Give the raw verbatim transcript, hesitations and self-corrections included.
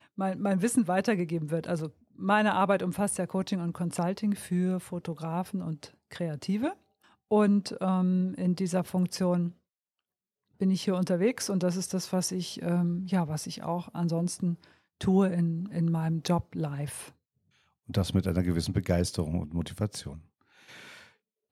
mein, mein Wissen weitergegeben wird. Also meine Arbeit umfasst ja Coaching und Consulting für Fotografen und Kreative. Und ähm, in dieser Funktion bin ich hier unterwegs und das ist das, was ich, ähm, ja, was ich auch ansonsten tue in, in meinem Job live. Und das mit einer gewissen Begeisterung und Motivation.